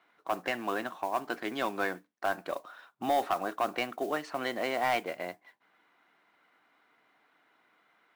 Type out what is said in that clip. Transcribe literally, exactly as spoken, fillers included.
content mới nó khó lắm. Tôi thấy nhiều người toàn kiểu mô phỏng cái content cũ ấy xong lên a i để